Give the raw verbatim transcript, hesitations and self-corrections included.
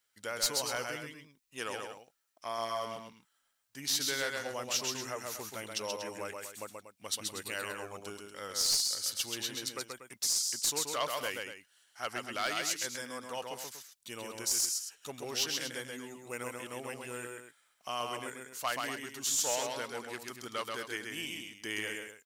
That's, That's all having, having, you know, you know um, these children at home, I'm sure you have a full-time job, your wife must be working, I don't know what the uh, situation is, but it's it's so tough, like, having life and then on top of, you know, this commotion, and then you, when, you know, when you're, uh, when you're finally able to solve them or give them the love that they need, they